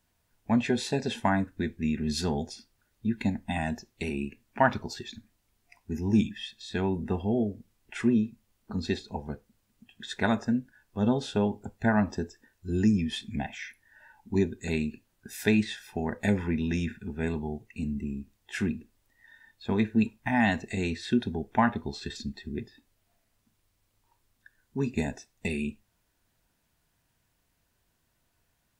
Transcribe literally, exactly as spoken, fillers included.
Once you're satisfied with the result, you can add a particle system with leaves. So the whole tree consists of a skeleton, but also a parented leaves mesh with a face for every leaf available in the tree. So if we add a suitable particle system to it, we get a